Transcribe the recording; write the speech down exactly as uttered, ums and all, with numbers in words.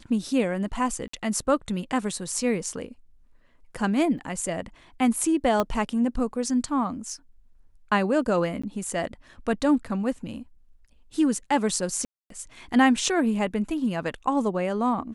me here in the passage and spoke to me ever so seriously. "Come in," I said, "and see Belle packing the pokers and tongs." "I will go in," he said, "but don't come with me." He was ever so serious, and I'm sure he had been thinking of it all the way along.